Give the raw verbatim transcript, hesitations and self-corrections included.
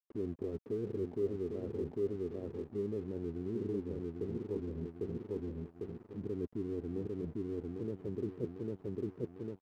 Junto a que recuerda, recuerda, recuerda las manos libres, manos libres, manos libres, comprometido, hermoso, comprometido, hermoso, una sonrisa, una sonrisa, una